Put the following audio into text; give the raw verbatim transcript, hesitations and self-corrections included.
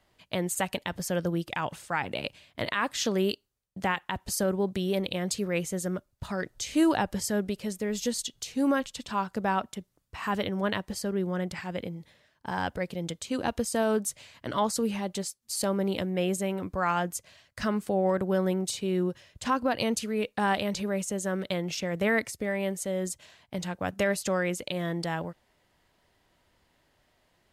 and second episode of the week out Friday. And actually, that episode will be an anti-racism part two episode because there's just too much to talk about to have it in one episode. We wanted to have it in Uh, break it into two episodes. And also we had just so many amazing broads come forward willing to talk about anti uh, anti-racism and share their experiences and talk about their stories. And uh, we're